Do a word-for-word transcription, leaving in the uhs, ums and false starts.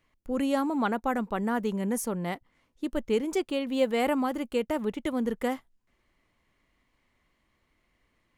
புரியாம மனப்பாடம் பண்ணாதீங்கன்னு சொன்னேன், இப்ப தெரிஞ்ச கேள்விய வேற மாதிரி கேட்டா விட்டுட்டு வந்துருக்க.